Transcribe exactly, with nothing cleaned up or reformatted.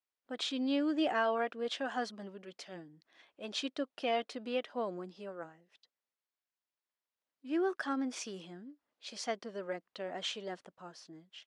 But she knew the hour at which her husband would return, and she took care to be at home when he arrived. "You will come and see him," she said to the rector as she left the parsonage.